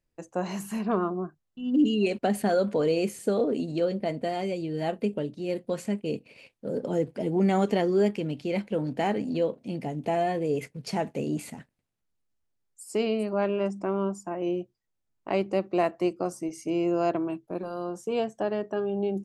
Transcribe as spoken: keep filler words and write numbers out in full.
Esto es ser mamá. Y he pasado por eso y yo encantada de ayudarte. Cualquier cosa que, o, o alguna otra duda que me quieras preguntar, yo encantada de escucharte, Isa. Sí, igual estamos ahí. Ahí te platico si sí duermes, pero sí estaré también